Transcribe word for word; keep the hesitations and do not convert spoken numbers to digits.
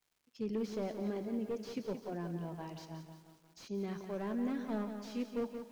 کیلوشه اومده میگه چی بخورم لاغر شم. چی نخورم نه ها، چی بخورم